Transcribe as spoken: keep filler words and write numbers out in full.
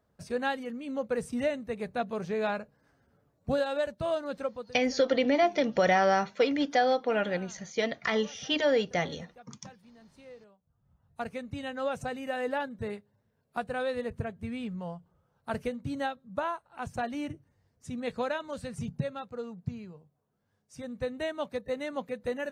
y el mismo presidente que está por llegar pueda ver todo nuestro potencial. En su primera temporada fue invitado por la organización al Giro de Italia. Argentina no va a salir adelante a través del extractivismo. Argentina va a salir si mejoramos el sistema productivo, si entendemos que tenemos que tener